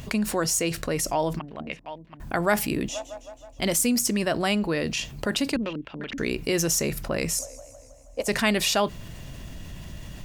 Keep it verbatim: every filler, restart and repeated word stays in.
looking for a safe place all of my life, a refuge. And it seems to me that language, particularly poetry, is a safe place. It's a kind of shelter